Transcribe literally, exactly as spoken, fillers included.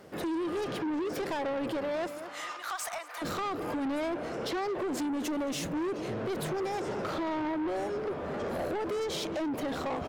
توی یک محیطی قرار گرفت، میخواست انتخاب کنه چند گزینه جلوش بود بتونه کامل خودش انتخاب